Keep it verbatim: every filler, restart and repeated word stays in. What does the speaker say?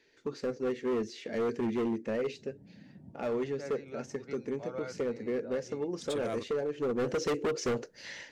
por cento das vezes. Aí outro dia ele testa. Ah, hoje você acertou trinta por cento. Vê essa evolução, né? Até chegar nos noventa, cem por cento.